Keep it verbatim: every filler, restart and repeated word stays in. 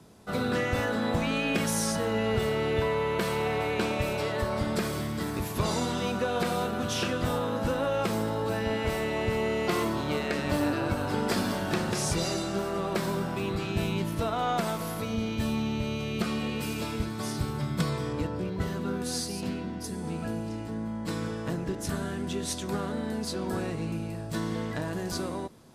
And then we say, if only God would show the way, yeah. Set the road beneath our feet, yet we never seem to meet, and the time just runs away, and as old